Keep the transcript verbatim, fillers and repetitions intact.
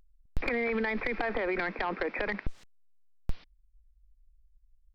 Navy nine three five Heavy, North Cal approach, Cutter.